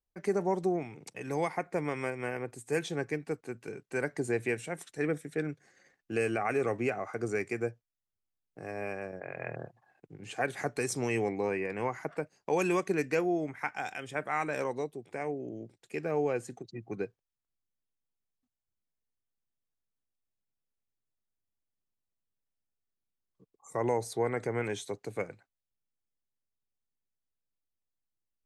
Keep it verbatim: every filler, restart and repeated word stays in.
كده برضه اللي هو حتى ما ما ما ما تستاهلش إنك أنت ت ت تركّز زي فيها، مش عارف تقريبًا في فيلم ل لعلي ربيع أو حاجة زي كده. آآ مش عارف حتى اسمه إيه والله، يعني هو حتى هو اللي واكل الجو ومحقق مش عارف أعلى إيرادات وبتاع وكده، هو سيكو سيكو ده. خلاص وأنا كمان قشطة، اتفقنا.